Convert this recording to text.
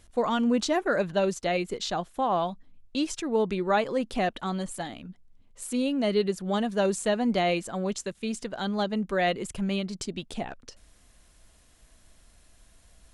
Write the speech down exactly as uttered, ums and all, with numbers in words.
For on whichever of those days it shall fall, Easter will be rightly kept on the same, seeing that it is one of those seven days on which the feast of unleavened bread is commanded to be kept.